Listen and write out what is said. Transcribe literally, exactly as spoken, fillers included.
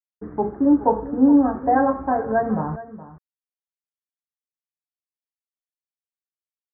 pouquinho em pouquinho, até ela sair lá embaixo.